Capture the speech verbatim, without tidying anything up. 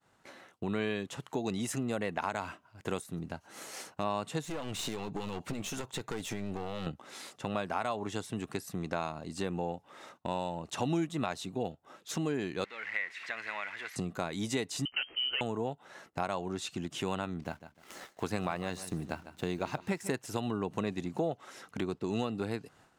오늘 첫 곡은 이승열의 나라 들었습니다. 어, 최수영 씨 오늘 오프닝 추석 체크의 주인공 정말 날아오르셨으면 좋겠습니다. 이제 뭐 어, 저물지 마시고 스물여덟 해 직장 생활을 하셨으니까 이제 진정으로 날아오르시기를 기원합니다. 고생 많이 하셨습니다. 저희가 핫팩 세트 선물로 보내드리고 그리고 또 응원도 해